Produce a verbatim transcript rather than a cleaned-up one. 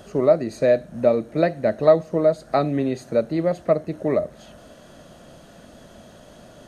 Clàusula disset del plec de clàusules administratives particulars.